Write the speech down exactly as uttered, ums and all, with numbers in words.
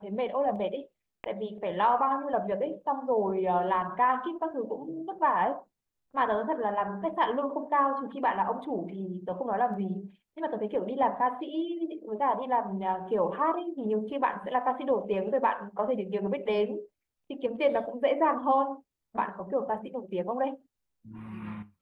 thấy mệt ôi là mệt ý, tại vì phải lo bao nhiêu là việc ấy, xong rồi uh, làm ca kíp các thứ cũng vất vả ấy. Mà tớ nói thật là làm khách sạn lương không cao, trừ khi bạn là ông chủ thì tớ không nói làm gì. Nhưng mà tớ thấy kiểu đi làm ca sĩ với cả đi làm uh, kiểu hát ấy, thì nhiều khi bạn sẽ là ca sĩ nổi tiếng rồi bạn có thể được nhiều người biết đến, thì kiếm tiền nó cũng dễ dàng hơn. Bạn có kiểu ca sĩ nổi tiếng không đây?